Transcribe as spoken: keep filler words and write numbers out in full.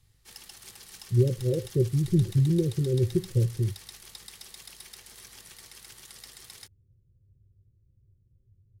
Wer braucht bei diesem Klima schon eine Sitzheizung?